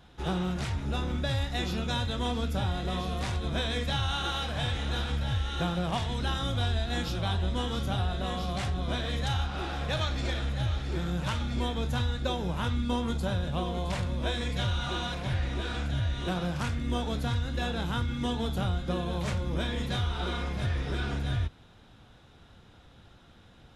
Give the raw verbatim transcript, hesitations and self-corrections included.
Lambe is gaat momentalo, hey daar, hey daar, daar ho lambe is gaat momentalo, hey daar, ja wat die ham momentando, ham momentalo, hey daar, daar ham momentando, daar ham momentando, hey daar.